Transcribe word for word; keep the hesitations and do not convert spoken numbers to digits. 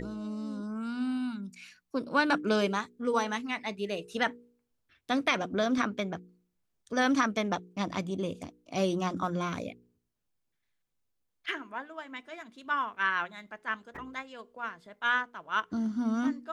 อืมคุณอ้วนแบบเลยมะรวยมะงานอดิเรกที่แบบตั้งแต่แบบเริ่มทำเป็นแบบเริ่มทำเป็นแบบงานอดิเรกอะไองานออนไลน์อะถามว่ารวยไหมก็อย่างที่บอกอ่ะงานประจำก็ต้องได้เยอะกว่าใช่ป่ะแต่ว่าอือหือมันก็